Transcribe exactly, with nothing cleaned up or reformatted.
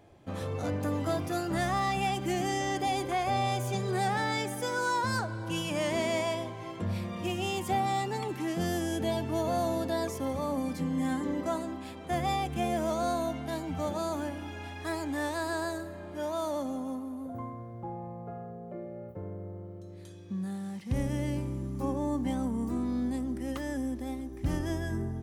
어떤 것도 나의 그대 대신할 수 없기에 이제는 그대보다 소중한 건 내게 없단 걸 아나요. 나를 보며 웃는 그대 그